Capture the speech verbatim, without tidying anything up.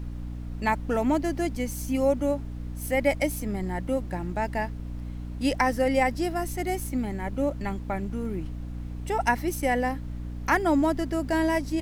na kplomododo jesio ɖo se ɖe esime naɖo gambaga. Yi azɔlia dzi va se ɖe esime naɖo Nankpanduri. Tso afi sia la, anɔ mɔdodo gã la dzi